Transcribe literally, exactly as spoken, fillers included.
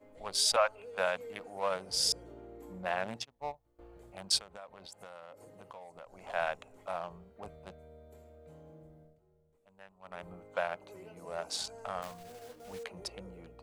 was such that it was manageable, and so that was the, the goal that we had um, with the. And then when I moved back to the U S, um, we continued